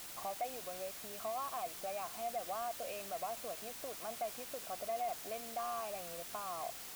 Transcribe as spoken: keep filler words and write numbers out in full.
เขาจะอยู่บนเวทีเขาก็อาจจะอยากให้แบบว่าตัวเองแบบว่าสวยที่สุดมั่นใจที่สุดเขาจะได้แบบเล่นได้อะไรอย่างนี้หรือเปล่า